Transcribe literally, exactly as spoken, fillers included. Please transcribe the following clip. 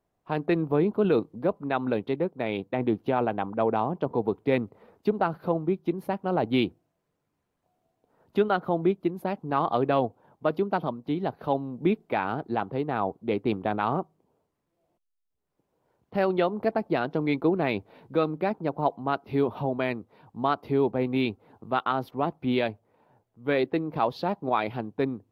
Hành tinh với khối lượng gấp năm lần trái đất này đang được cho là nằm đâu đó trong khu vực trên. Chúng ta không biết chính xác nó là gì. Chúng ta không biết chính xác nó ở đâu, và chúng ta thậm chí là không biết cả làm thế nào để tìm ra nó. Theo nhóm các tác giả trong nghiên cứu này, gồm các nhà khoa học Matthew Holman, Matthew Bainey và Ashraf Pia, vệ tinh khảo sát ngoại hành tinh